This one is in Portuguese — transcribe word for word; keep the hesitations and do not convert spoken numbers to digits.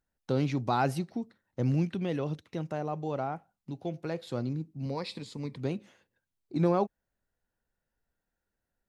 Tanjo básico é muito melhor do que tentar elaborar no complexo. O anime mostra isso muito bem. E não é o